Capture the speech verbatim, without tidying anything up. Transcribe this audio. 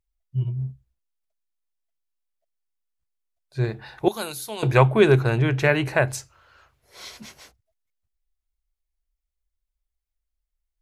嗯，对，我可能送的比较贵的，可能就是 Jellycat。